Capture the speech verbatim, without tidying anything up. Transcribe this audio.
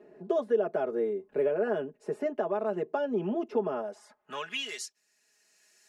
dos de la tarde. Regalarán sesenta barras de pan y mucho más. No olvides,